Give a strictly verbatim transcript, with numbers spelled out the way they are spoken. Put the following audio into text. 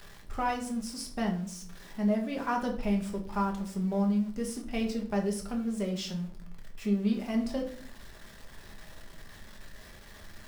cries and suspense, and every other painful part of the morning dissipated by this conversation, she re-entered